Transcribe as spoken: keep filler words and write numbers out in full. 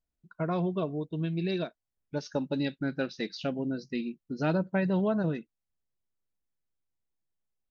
खड़ा होगा वो तुम्हें मिलेगा, प्लस कंपनी अपने तरफ से एक्स्ट्रा बोनस देगी, तो ज्यादा फायदा हुआ ना भाई।